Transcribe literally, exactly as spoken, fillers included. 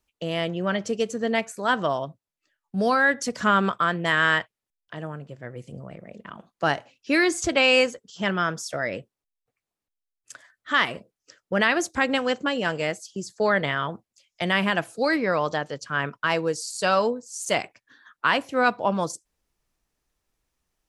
and you want to take it to the next level. More to come on that. I don't want to give everything away right now, but here's today's Can Mom story. Hi. When I was pregnant with my youngest, he's four now, and I had a four-year-old at the time, I was so sick. I threw up almost